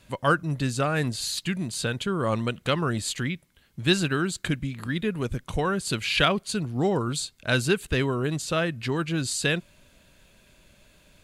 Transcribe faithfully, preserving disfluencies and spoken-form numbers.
Art and Design's Student Center on Montgomery Street, visitors could be greeted with a chorus of shouts and roars as if they were inside Georgia's San